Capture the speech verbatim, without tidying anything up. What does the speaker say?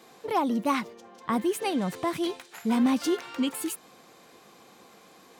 Realidad, à Disneyland Paris, la magie n'existe